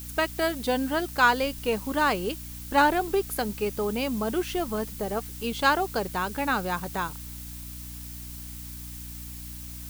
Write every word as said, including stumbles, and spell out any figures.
Inspector general કાલે કૈહુરાએ પ્રારંભિક સંકેતોને મનુષ્યવધ તરફ ઇશારો કરતા ગણાવ્યા હતા.